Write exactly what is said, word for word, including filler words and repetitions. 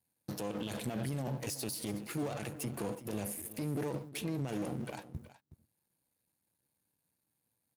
Do la knabino estos je plua artiko de la fingro pli mallonga.